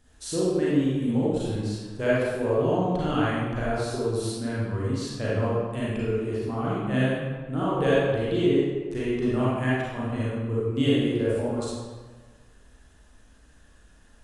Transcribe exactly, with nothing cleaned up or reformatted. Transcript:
So many emotions that for a long time past those memories had not entered his mind, and now that they did, they did not act on him with nearly their former